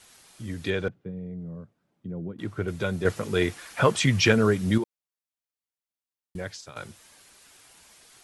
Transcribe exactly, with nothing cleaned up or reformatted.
you did a thing, or you know what you could have done differently, helps you generate new next time.